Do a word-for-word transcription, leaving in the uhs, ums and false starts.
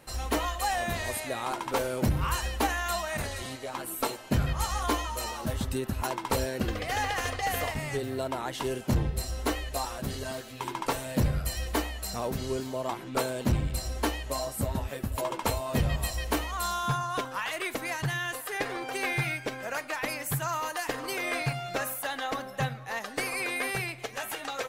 اصل عقباوي هتيجي عالسكة بلاش تتحداني، صاحبي اللي انا عاشرته بعد الاجل انتايا، اول ما راح مالي بقى صاحب فرقايا. عرف يا ناس سمتي رجع يصالحني، بس انا قدام اهلي لازم